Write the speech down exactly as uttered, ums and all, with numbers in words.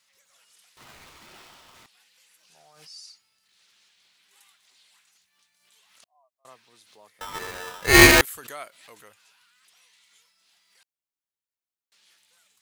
Nice. Oh, I thought I was blocking. I forgot. Okay.